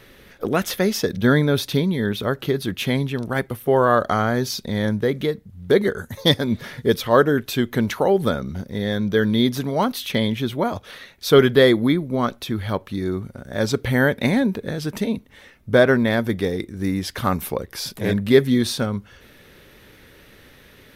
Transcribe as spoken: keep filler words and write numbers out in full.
Let's face it, during those teen years, our kids are changing right before our eyes, and they get bigger, and it's harder to control them, and their needs and wants change as well. So today, we want to help you as a parent and as a teen better navigate these conflicts and give you some